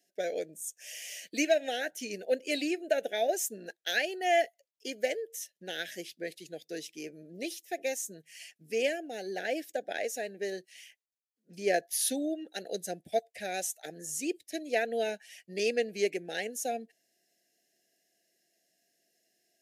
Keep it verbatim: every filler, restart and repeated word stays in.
bei uns. Lieber Martin und ihr Lieben da draußen, eine Event-Nachricht möchte ich noch durchgeben. Nicht vergessen, wer mal live dabei sein will, via Zoom an unserem Podcast am siebten Januar nehmen wir gemeinsam